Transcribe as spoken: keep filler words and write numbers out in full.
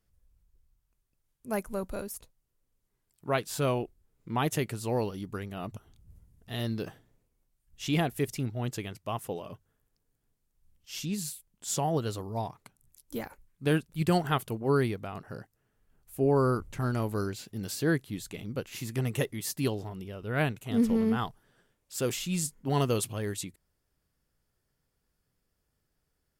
like low post. Right. So Maite Cazorla you bring up, and she had fifteen points against Buffalo. She's solid as a rock. Yeah. There, you don't have to worry about her. Four turnovers in the Syracuse game, but she's going to get you steals on the other end, cancel mm-hmm. them out. So she's one of those players you